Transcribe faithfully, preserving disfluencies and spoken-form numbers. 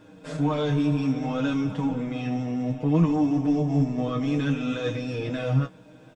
أفواههم ولم تؤمن قلوبهم ومن الذين